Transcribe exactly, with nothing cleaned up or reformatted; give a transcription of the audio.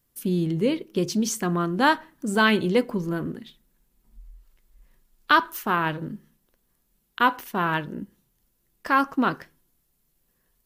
fiildir. Geçmiş zamanda sein ile kullanılır. Abfahren, abfahren, kalkmak.